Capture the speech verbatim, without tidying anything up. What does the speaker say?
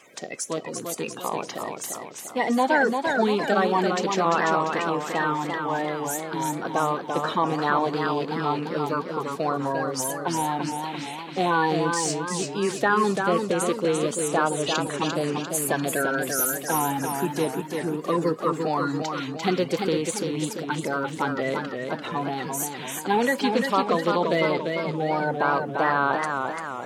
to exploit state politics. Yeah, another, another point that I wanted to draw out that you found was um, about the commonality among overperformers. Um, and you, you found that basically established incumbent senators um, who did who overperformed tended to face weak, underfunded opponents. And I wonder if you could talk a little bit more about that.